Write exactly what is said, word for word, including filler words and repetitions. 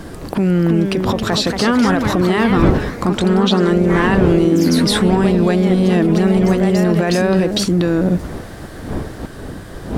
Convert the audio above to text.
Qu'on, qui est propre à chacun. Moi, la première, quand on mange un animal, on est souvent éloigné, bien éloigné de nos valeurs et puis de,